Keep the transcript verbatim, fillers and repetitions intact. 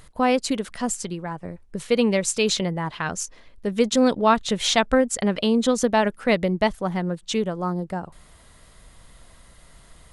quietude of custody rather, befitting their station in that house, the vigilant watch of shepherds and of angels about a crib in Bethlehem of Judah long ago.